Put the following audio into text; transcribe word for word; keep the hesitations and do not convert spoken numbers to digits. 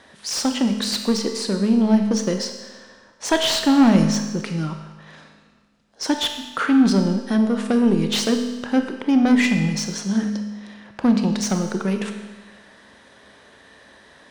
Such an exquisite, serene life as this. Such skies looking up. Such crimson and amber foliage, so perfectly motionless as that, pointing to some of the great...